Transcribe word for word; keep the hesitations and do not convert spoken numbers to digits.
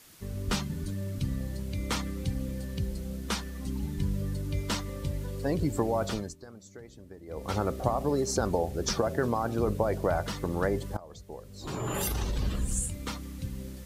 Thank you for watching this demonstration video on how to properly assemble the Trekker modular bike rack from Rage Power Sports.